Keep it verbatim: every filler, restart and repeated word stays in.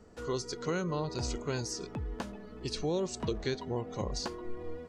Cross the current amount of frequency. It's worth to get more cars.